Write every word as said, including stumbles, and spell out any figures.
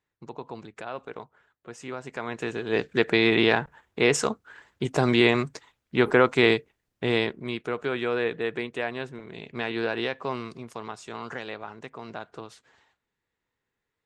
un poco complicado, pero pues sí, básicamente le, le- le pediría eso. Y también yo creo que eh, mi propio yo de, de veinte años me, me ayudaría con información relevante, con datos